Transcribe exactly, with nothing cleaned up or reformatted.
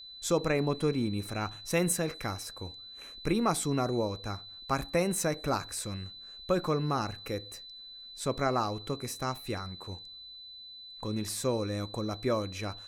sopra i motorini fra, senza il casco. Prima su una ruota, partenza e clacson, poi col market, sopra l'auto che sta a fianco. Con il sole o con la pioggia,